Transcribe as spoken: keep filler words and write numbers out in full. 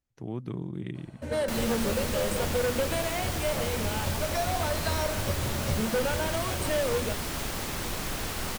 tudo e...